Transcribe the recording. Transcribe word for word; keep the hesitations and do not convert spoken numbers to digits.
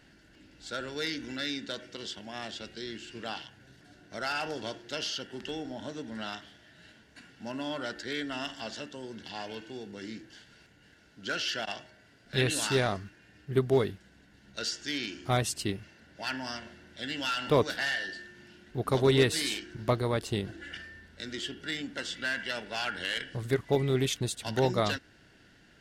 सर्वै गुणै तत्र समासते सुरा राव भक्तस्य कुतो महद्गुणा मनोरथेन असतो धावतो वै जस्या यस्या любой асти тот, у кого есть Бхагавати, в Верховную Личность Бога